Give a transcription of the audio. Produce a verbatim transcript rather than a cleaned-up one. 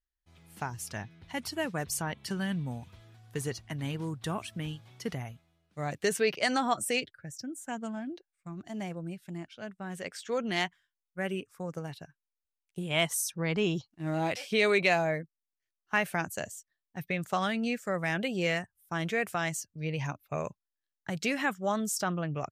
faster. Head to their website to learn more. Visit enable dot me today. All right, this week in the hot seat, Kristen Sutherland from Enable Me, financial advisor extraordinaire. Ready for the letter? Yes, ready. All right, here we go. Hi, Frances. I've been following you for around a year. Find your advice really helpful. I do have one stumbling block,